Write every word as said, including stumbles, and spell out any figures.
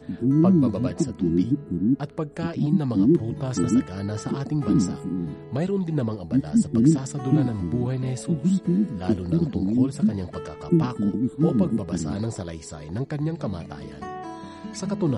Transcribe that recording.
pagbababad sa tubig, at pagkain ng mga prutas na sagana sa ating bansa. Mayroon din namang abala sa pagsasadula ng buhay ni Jesus, lalo na tungkol sa kanyang pagkakapako o pagbabasa ng salaysay ng kanyang kamatayan. Sa katunayan,